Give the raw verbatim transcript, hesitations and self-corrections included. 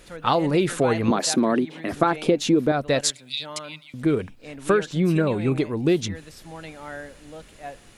I'll lay for you, my smarty, and if I catch you about that, good. First, you know you'll get religion. This morning, our look at